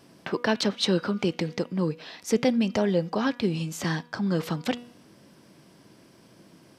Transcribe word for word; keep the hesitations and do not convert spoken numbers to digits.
Thụ cao chọc trời không thể tưởng tượng nổi, dưới thân mình to lớn của Hắc Thủy Huyền Xà không ngờ phảng phất